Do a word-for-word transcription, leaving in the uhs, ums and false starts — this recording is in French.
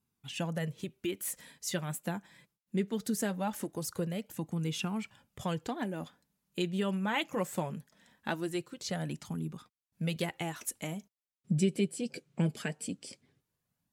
Jordan Hipbits sur Insta. Mais pour tout savoir, faut qu'on se connecte, faut qu'on échange. Prends le temps alors. Et bien, microphone. À vos écoutes, cher électron libre. Mégahertz est diététique en pratique.